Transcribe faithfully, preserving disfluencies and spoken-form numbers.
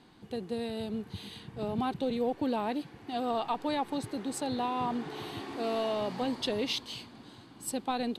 de martorii oculari, apoi a fost dusă la Bălcești, se pare